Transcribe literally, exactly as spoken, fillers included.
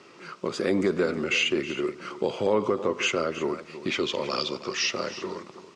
az engedelmességről, a hallgatagságról és az alázatosságról.